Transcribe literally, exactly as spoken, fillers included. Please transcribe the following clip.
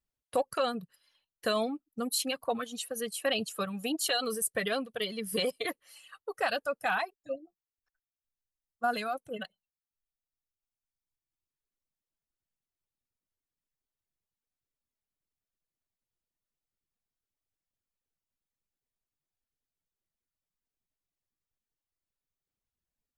tocando. Então, não tinha como a gente fazer diferente. Foram vinte anos esperando para ele ver o cara tocar, então valeu a pena.